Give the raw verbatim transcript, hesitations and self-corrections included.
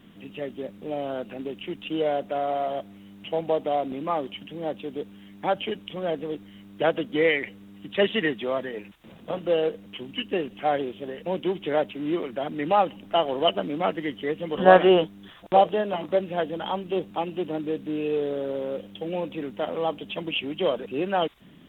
이제 어 단대 추티야다 총보다 미망 추통야 저도 아 추통야 저 야도게 자실에 좋아래. 근데 주주들 사이에서 모두 제가 지금 다 미망 따고 와서 미망 되게 계속 보러 밥에 남편 사진 아무도 아무도 단대디 총원티를 따라도 전부 쉬우죠. 옛날